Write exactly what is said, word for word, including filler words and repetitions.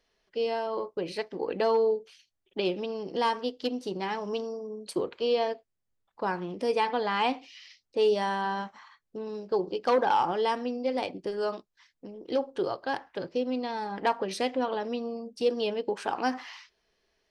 cái uh, quấy rất gối đầu để mình làm cái kim chỉ nam của mình suốt cái uh, khoảng thời gian còn lại. Thì uh, cũng cái câu đó là mình rất là ấn tượng. Lúc trước á, trước khi mình uh, đọc quyển sách hoặc là mình chiêm nghiệm về cuộc sống á,